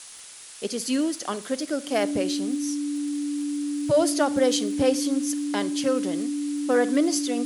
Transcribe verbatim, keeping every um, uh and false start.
It is used on critical care patients, post-operation patients and children for administering